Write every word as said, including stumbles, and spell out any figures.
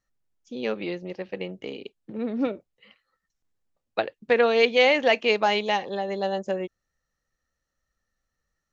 Sí, obvio, es mi referente. Para- Pero ella es la que baila la de la danza de...